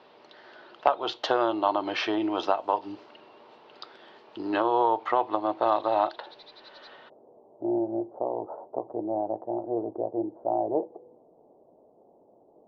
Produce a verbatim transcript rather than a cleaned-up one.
that was turned on a machine, was that button. No problem about that. Oh, it's all stuck in there, I can't really get inside it.